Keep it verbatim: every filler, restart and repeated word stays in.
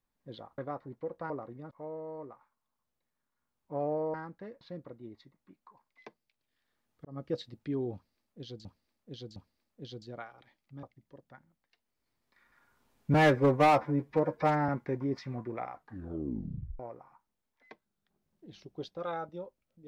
esatto, elevato di portata, la ribiancola, ho sempre dieci di picco, però mi piace di più esagerare, esagerare, esagerare. Mezzo di portante, mezzo watt di portante, dieci modulati, mm. E su questa radio